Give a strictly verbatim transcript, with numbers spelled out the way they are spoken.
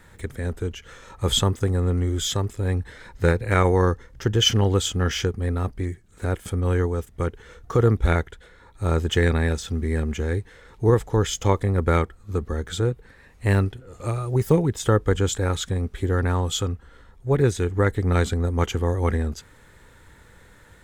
advantage of something in the news, something that our traditional listenership may not be that familiar with, but could impact uh, the J N I S and B M J. We're, of course, talking about the Brexit, and uh, we thought we'd start by just asking Peter and Allison, what is it, recognizing that much of our audience